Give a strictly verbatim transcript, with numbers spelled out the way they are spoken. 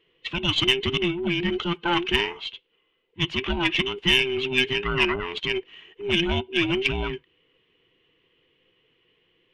You're listening to the new Read and Cut podcast. It's a collection of things we think are interesting, and we hope you enjoy.